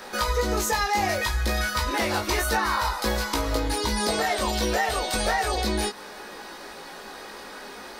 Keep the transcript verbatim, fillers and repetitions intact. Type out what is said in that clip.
¿Qué tú sabes? Mega fiesta. Pero, pero, pero.